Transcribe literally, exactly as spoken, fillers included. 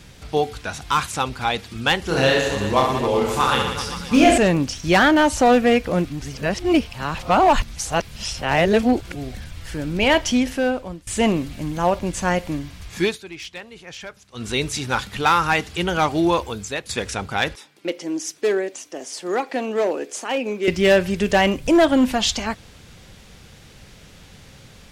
Book, das Achtsamkeit, Mental Health und Rock'n'Roll vereint. Wir sind Jana Solveig und Sie löschen die für mehr Tiefe und Sinn in lauten Zeiten. Fühlst du dich ständig erschöpft und sehnst dich nach Klarheit, innerer Ruhe und Selbstwirksamkeit? Mit dem Spirit des Rock'n'Roll zeigen wir dir, wie du deinen inneren verstärkst.